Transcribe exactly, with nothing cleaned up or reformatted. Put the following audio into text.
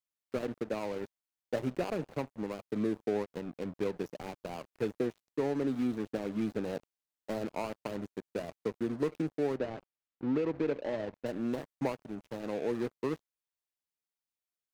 striking for dollars, that he got uncomfortable enough to move forward and, and build this app out, because there's so many users now using it and are finding success. So if you're looking for that little bit of edge, that next marketing channel, or your first